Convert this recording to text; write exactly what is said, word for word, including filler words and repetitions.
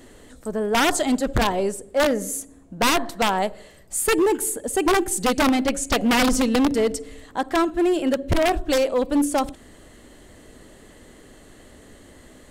For the large enterprise is backed by Signix, Signix Datamatics Technology Limited, a company in the pure play open software